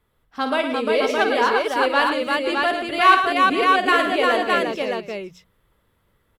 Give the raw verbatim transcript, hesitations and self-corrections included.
हमर निवेश हमरा सेवानिवृत्ति पर पर्याप्त निधि प्रदान केलक अछि।